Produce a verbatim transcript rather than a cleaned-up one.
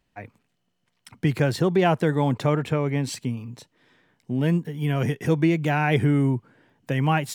because he'll be out there going toe-to-toe against Skeens. Lin, you know, he'll be a guy who they might